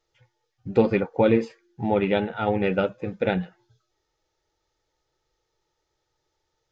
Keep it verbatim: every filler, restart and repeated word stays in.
dos de los cuales morirán a una edad temprana.